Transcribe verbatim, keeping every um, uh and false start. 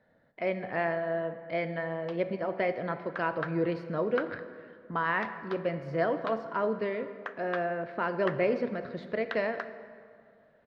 En, eh, en, eh, je hebt niet altijd een advocaat of jurist nodig, maar je bent zelf als ouder, eh, vaak wel bezig met gesprekken